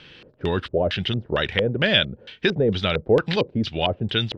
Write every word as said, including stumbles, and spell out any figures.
George Washington's right-hand man. His name is not important. Look, he's Washington's